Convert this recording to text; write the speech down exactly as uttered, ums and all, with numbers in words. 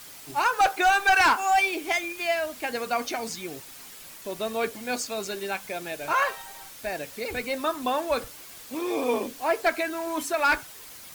Ah, uma câmera! Oi, hello! Cadê? Vou dar um tchauzinho. Tô dando oi pros meus fãs ali na câmera. Ah! Pera, que? Peguei mamão aqui. Ai, tá caindo, sei lá.